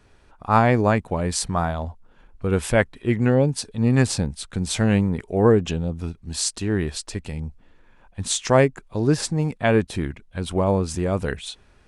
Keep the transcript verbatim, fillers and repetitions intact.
I likewise smile, but affect ignorance and innocence concerning the origin of the mysterious ticking, and strike a listening attitude as well as the others.